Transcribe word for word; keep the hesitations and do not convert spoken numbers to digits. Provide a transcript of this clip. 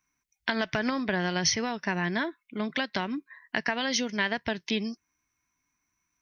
En la penombra de la seua cabana, l'oncle Tom acaba la jornada partint